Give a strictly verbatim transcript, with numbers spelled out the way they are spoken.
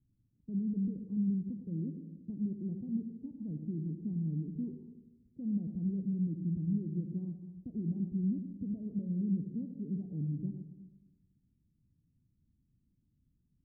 và những vấn đề an ninh quốc tế, đặc biệt là các biện pháp giải trừ vũ trang ngoài vũ trụ. Trong bài thảo luận hôm mười chín tháng mười vừa qua, tại Ủy ban thứ nhất thuộc Đại hội đồng Liên Hợp Quốc diễn ra ở New York.